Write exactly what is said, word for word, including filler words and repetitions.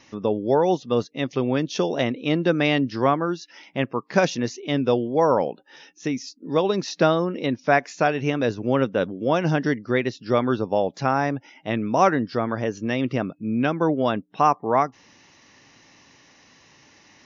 the world's most influential and in-demand drummers and percussionists in the world. See, Rolling Stone, in fact, cited him as one of the one hundred greatest drummers of all time, and Modern Drummer has named him number one pop rock.